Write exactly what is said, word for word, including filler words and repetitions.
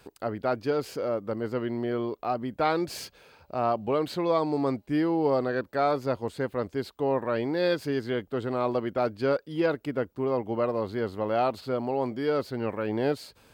habitatges eh, de més de vint mil habitants. Uh, volem saludar al momentiu, en aquest cas, a José Francisco Reynés, ell és director general d'Habitatge i Arquitectura del Govern de les Illes Balears. Uh, molt bon dia, senyor Reynés.